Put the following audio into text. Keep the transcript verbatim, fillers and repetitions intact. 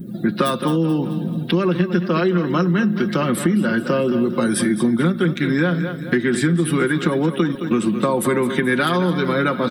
Estaba todo, toda la gente estaba ahí normalmente, estaba en fila, estaba con gran tranquilidad, ejerciendo su derecho a voto, y los resultados fueron generados de manera pacífica.